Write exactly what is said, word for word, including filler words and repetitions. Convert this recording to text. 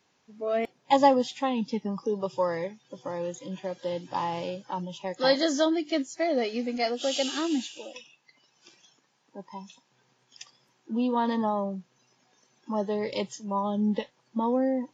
Boy. As I was trying to conclude before before I was interrupted by Amish haircut. Well, I just don't think it's fair that you think I look like an Amish boy. Okay. We want to know whether it's lawn mower